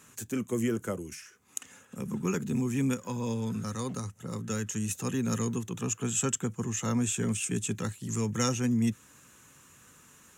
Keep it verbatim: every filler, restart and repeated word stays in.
tylko Wielka Ruś. A w ogóle, gdy mówimy o narodach, prawda, czy historii narodów, to troszkę, troszeczkę poruszamy się w świecie takich wyobrażeń, mit.